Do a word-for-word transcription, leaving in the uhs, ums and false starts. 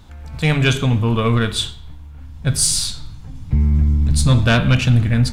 I think I'm just gonna build over it. It's it's not that much in the grand